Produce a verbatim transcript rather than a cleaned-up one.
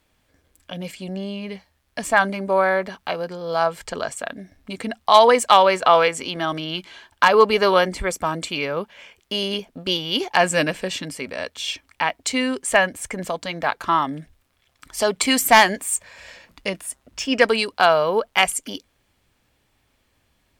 And if you need a sounding board, I would love to listen. You can always, always, always email me. I will be the one to respond to you. E B, as in efficiency bitch, at two cents consulting dot com. So two cents, it's T W O S E